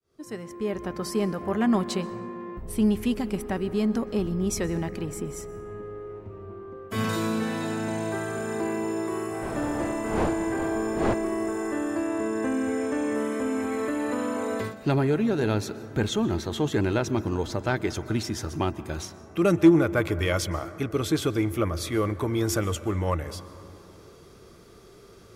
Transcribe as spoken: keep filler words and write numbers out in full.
Si se despierta tosiendo por la noche, significa que está viviendo el inicio de una crisis. La mayoría de las personas asocian el asma con los ataques o crisis asmáticas. Durante un ataque de asma, el proceso de inflamación comienza en los pulmones.